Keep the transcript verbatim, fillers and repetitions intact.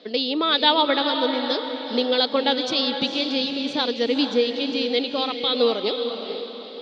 ഈ മാതാവ് അവിടെ വന്ന് നിന്ന് നിങ്ങളെ കൊണ്ട് അത് ചെയ്യിപ്പിക്കുകയും ചെയ്യും, ഈ സർജറി വിജയിക്കുകയും ചെയ്യുന്ന എനിക്ക് ഉറപ്പാന്ന് പറഞ്ഞു.